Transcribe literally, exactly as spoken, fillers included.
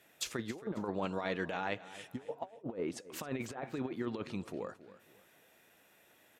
For your number one ride or die, you'll always find exactly what you're looking for.